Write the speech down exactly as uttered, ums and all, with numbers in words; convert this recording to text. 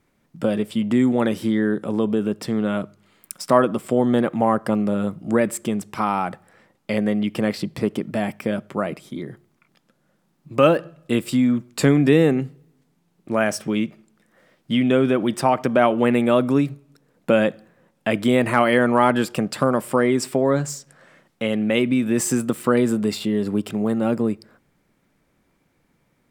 But if you do want to hear a little bit of the tune-up, start at the four-minute mark on the Redskins pod, and then you can actually pick it back up right here. But if you tuned in last week, you know that we talked about winning ugly, but again, how Aaron Rodgers can turn a phrase for us, and maybe this is the phrase of this year is we can win ugly.